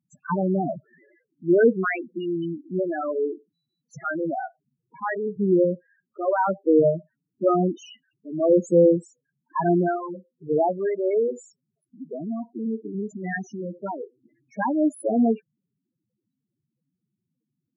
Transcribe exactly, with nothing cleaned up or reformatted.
I don't know. Yours might be, you know, turn it up. Party here, go out there, brunch, mimosas, I don't know, whatever it is. You don't have to make an international flight. Travel is so much